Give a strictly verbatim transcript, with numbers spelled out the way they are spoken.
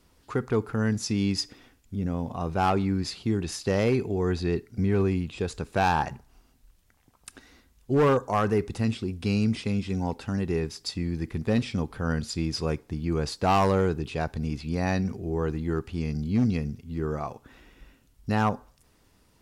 cryptocurrencies, you know, uh, values here to stay, or is it merely just a fad? Or are they potentially game-changing alternatives to the conventional currencies like the U S dollar, the Japanese yen, or the European Union euro? Now,